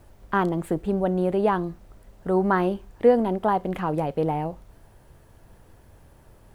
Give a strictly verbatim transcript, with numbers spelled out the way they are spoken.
อ่านหนังสือพิมพ์วันนี้หรือยังรู้ไหมเรื่องนั้นกลายเป็นข่าวใหญ่ไปแล้ว